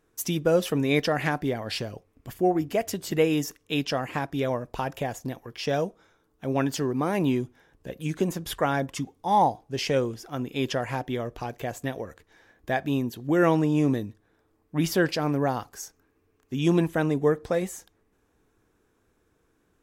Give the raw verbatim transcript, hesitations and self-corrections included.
Steve Boese from the H R Happy Hour Show. Before we get to today's H R Happy Hour Podcast Network show, I wanted to remind you that you can subscribe to all the shows on the H R Happy Hour Podcast Network. That means We're Only Human, Research on the Rocks, The Human Friendly Workplace,